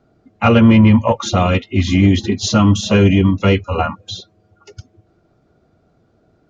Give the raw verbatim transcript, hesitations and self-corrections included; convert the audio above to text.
Aluminium oxide is used in some sodium vapor lamps.